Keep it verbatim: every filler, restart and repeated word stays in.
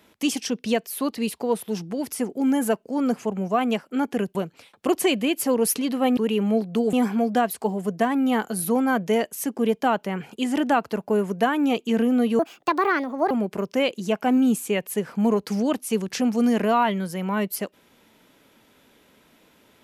тисяча п'ятсот військовослужбовців у незаконних формуваннях на території. Про це йдеться у розслідуванні Молдови молдавського видання «Зона де Секурітате» із редакторкою видання Іриною Табарану говоримо про те, яка місія цих миротворців і чим вони реально займаються.